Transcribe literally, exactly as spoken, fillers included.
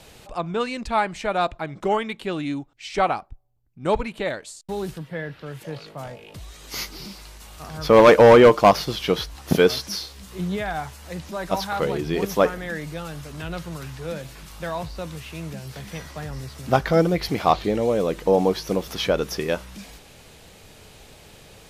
A million times, shut up. I'm going to kill you. Shut up. Nobody cares. Fully prepared for a fist fight. Uh, so like all your classes just fists? Yeah, it's like That's I'll have crazy. like one it's primary like... gun, but none of them are good. They're all submachine guns. I can't play on this one. That kind of makes me happy in a way, like almost enough to shed a tear.